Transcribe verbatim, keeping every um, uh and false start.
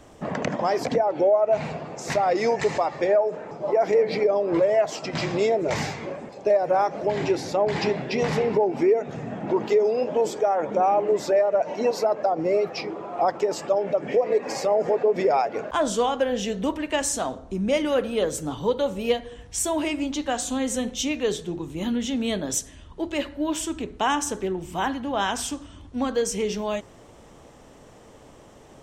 mas que agora saiu do papel e a região leste de Minas terá condição de desenvolver, porque um dos gargalos era exatamente a questão da conexão rodoviária. As obras de duplicação e melhorias na rodovia são reivindicações antigas do governo de Minas. O percurso que passa pelo Vale do Aço, uma das regiões